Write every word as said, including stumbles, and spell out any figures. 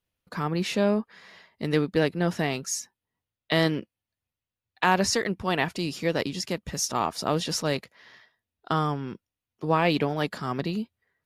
comedy show, and they would be like, no thanks. And at a certain point after you hear that, you just get pissed off. So I was just like, um, why, you don't like comedy?